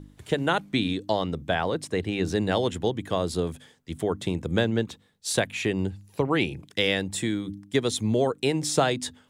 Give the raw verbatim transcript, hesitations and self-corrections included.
cannot be on the ballots, that he is ineligible because of the fourteenth Amendment, Section three. And to give us more insight